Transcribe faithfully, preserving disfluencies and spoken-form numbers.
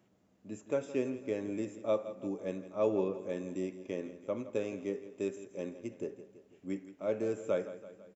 Discussion can last up to an hour and they can sometimes get tense and heated, with either side